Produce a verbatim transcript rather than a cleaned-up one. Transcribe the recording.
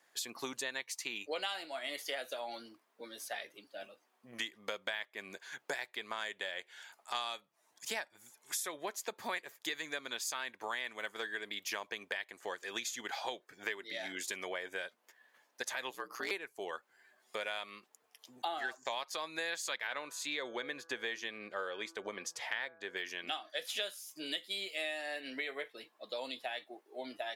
This includes N X T. Well, not anymore. N X T has their own women's tag team titles. The, but back in back in my day, uh, yeah. So what's the point of giving them an assigned brand whenever they're going to be jumping back and forth? At least you would hope they would yeah. be used in the way that the titles were created for. But um, um, your thoughts on this? Like, I don't see a women's division, or at least a women's tag division. No, it's just Nikki and Rhea Ripley are the only tag women tag